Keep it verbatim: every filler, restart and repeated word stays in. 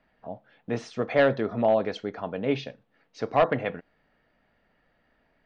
This is repaired through homologous recombination. So PARP inhibitors